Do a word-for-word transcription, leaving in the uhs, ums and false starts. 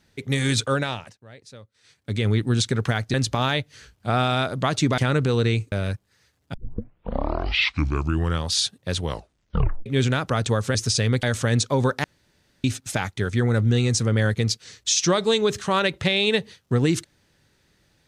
fake news or not, right? So again, we, we're just going to practice by, uh, brought to you by accountability, uh, of everyone else as well. Fake news or not, brought to our friends, the same our friends over at Relief Factor. If you're one of millions of Americans struggling with chronic pain, Relief